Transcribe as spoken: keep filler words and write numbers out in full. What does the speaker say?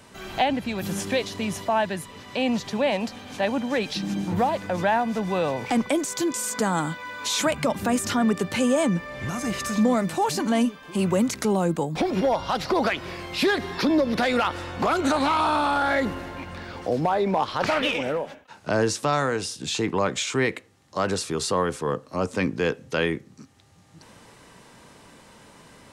And if you were to stretch these fibres end to end, they would reach right around the world. An instant star. Shrek got FaceTime with the P M. More importantly, he went global. As far as sheep like Shrek, I just feel sorry for it. I think that they